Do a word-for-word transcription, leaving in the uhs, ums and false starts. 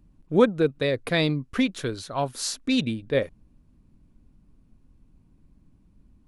Would that there came preachers of speedy death.